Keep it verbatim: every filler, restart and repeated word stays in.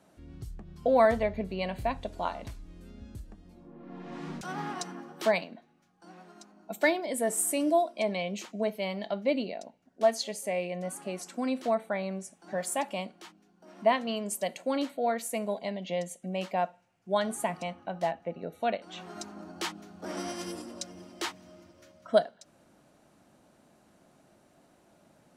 Or there could be an effect applied. Frame. A frame is a single image within a video. Let's just say, in this case, twenty-four frames per second. That means that twenty-four single images make up one second of that video footage. Clip.